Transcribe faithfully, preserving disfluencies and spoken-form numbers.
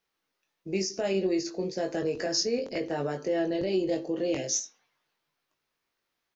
Bizpahiru hizkuntzatan ikasi eta batean ere irakurri ez.